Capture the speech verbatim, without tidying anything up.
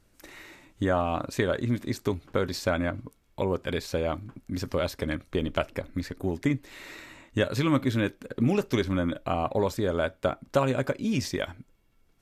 Ja siellä ihmiset istu pöydissään ja oluet edessä ja missä tuo äskeinen pieni pätkä, missä kuultiin. Ja silloin mä kysyin, että mulle tuli sellainen äh, olo siellä, että tämä oli aika easyä